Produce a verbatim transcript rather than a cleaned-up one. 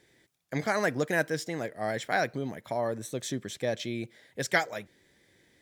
I'm kind of like looking at this thing like, all right, I should probably like move my car. This looks super sketchy. It's got like